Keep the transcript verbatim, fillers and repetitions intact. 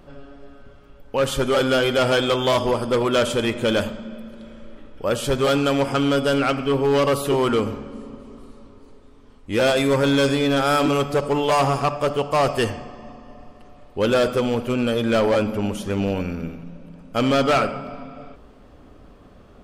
وأشهد أن لا إله إلا الله وحده لا شريك له، وأشهد أن محمدًا عبده ورسوله. يا أيها الذين آمنوا اتقوا الله حق تقاته ولا تموتن إلا وأنتم مسلمون. أما بعد،